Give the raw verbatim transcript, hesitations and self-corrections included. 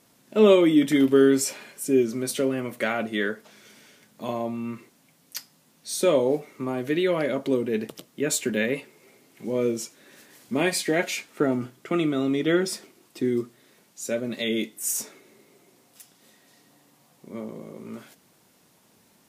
Hello YouTubers, this is Mister Lamb of God here. Um, so, my video I uploaded yesterday was my stretch from twenty millimeters to seven eighths. Um,